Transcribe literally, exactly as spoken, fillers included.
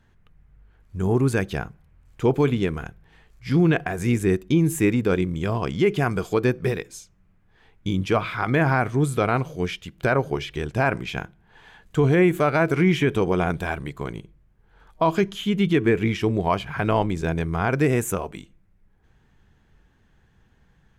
نوروزکم، توپلی من، جون عزیزت، این سری داری میای، یکم به خودت برس. اینجا همه هر روز دارن خوشتیپتر و خوشگلتر میشن، تو هی فقط ریش تو بلندتر میکنی. آخه کی دیگه به ریش و موهاش حنا میزنه مرد حسابی؟